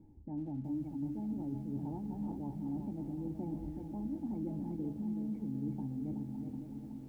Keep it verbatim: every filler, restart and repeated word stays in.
兩個人並重新維持台灣海峽和平穩定嘅重要性，話呢個係印太地區全面繁榮嘅特色。